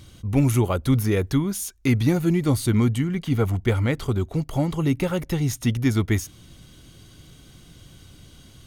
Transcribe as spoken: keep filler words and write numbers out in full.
Bonjour à toutes et à tous et bienvenue dans ce module qui va vous permettre de comprendre les caractéristiques des O P C.